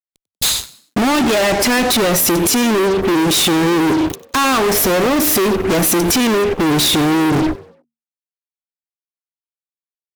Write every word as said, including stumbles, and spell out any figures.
Moja ya tatu ya sitini ni ishirini au theluthi ya sitini ni ishirini.